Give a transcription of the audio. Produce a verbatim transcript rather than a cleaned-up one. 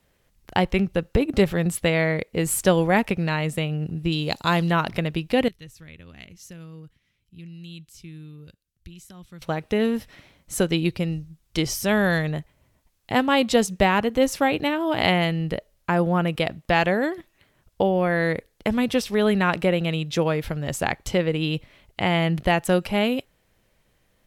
I think the big difference there is still recognizing the I'm not going to be good at this right away. So you need to be self-reflective so that you can discern, am I just bad at this right now and I want to get better? Or am I just really not getting any joy from this activity and that's okay?